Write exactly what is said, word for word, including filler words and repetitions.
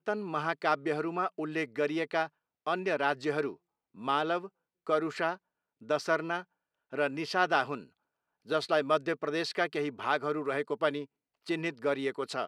पुरातन महाकाव्यहरूमा उल्लेख गरिएका अन्य राज्यहरू मालव, करुषा, दसर्ना र निषादा हुन्, जसलाई मध्य प्रदेशका केही भागहरू रहेको पनि चिह्नित गरिएको छ।